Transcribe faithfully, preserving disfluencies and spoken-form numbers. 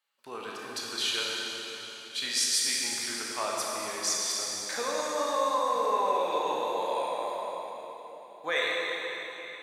uploaded into the ship. She's speaking through the pod's P A system. Cool! Wait.